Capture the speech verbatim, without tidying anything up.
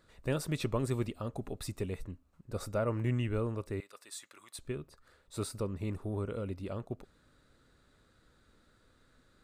Ik denk dat ze een beetje bang zijn voor die aankoopoptie te lichten. Dat ze daarom nu niet willen dat hij, dat hij supergoed speelt. Zodat ze dan geen hogere uh, die aankoop...